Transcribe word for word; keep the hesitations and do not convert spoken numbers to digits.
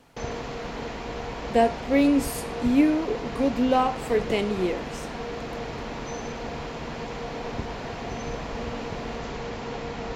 that brings you good luck for ten years.